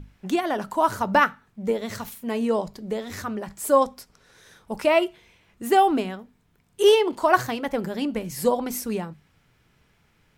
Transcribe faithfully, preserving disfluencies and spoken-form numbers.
להגיע ללקוח הבא דרך הפניות, דרך המלצות, אוקיי? זה אומר, אם כל החיים אתם גרים באזור מסוים,